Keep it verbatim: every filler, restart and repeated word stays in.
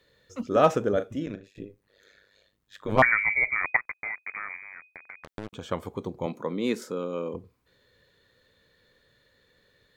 lasă de la tine și, și cumva și am făcut un compromis.